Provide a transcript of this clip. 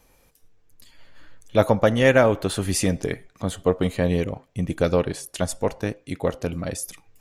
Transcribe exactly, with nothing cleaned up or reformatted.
La compañía era autosuficiente, con su propio ingeniero, indicadores, transporte y cuartel maestro.